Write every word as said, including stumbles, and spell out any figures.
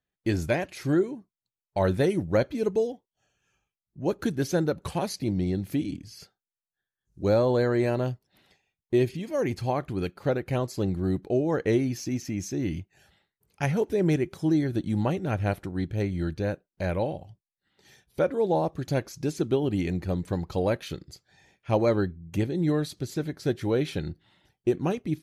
Is that true? Are they reputable? What could this end up costing me in fees? Well, Ariana, if you've already talked with a credit counseling group or a C C C, I hope they made it clear that you might not have to repay your debt at all. Federal law protects disability income from collections. However, given your specific situation, it might be